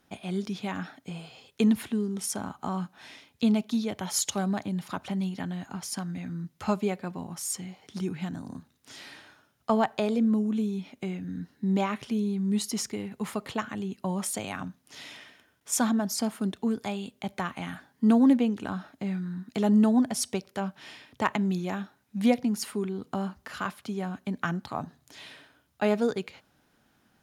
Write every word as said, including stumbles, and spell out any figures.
af alle de her øh, indflydelser og energier, der strømmer ind fra planeterne, og som øh, påvirker vores øh, liv hernede. Over alle mulige øh, mærkelige, mystiske, uforklarlige årsager, så har man så fundet ud af, at der er nogle vinkler, øh, eller nogle aspekter, der er mere virkningsfulde og kraftigere end andre. Og jeg ved ikke,